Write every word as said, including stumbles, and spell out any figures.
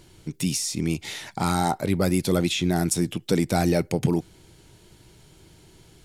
ha ribadito la vicinanza di tutta l'Italia al popolo